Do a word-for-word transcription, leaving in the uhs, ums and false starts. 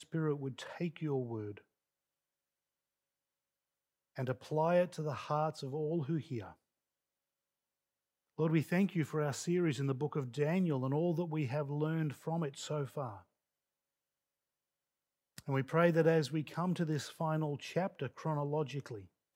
Spirit would take your word and apply it to the hearts of all who hear. Lord, we thank you for our series in the book of Daniel and all that we have learned from it so far. And we pray that as we come to this final chapter chronologically,